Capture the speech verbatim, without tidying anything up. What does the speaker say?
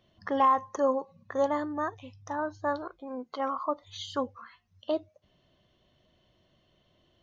cladograma está basado en el trabajo de Xu "et al.